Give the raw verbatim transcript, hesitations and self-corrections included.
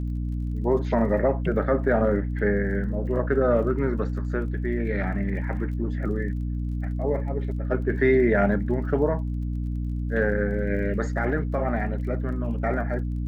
بص انا جربت دخلت يعني في موضوع كده بيزنس، بس خسرت فيه يعني حبة فلوس حلوين. اول حاجة دخلت فيه يعني بدون خبرة. آه، بس اتعلمت طبعا، يعني طلعت منه متعلم حاجات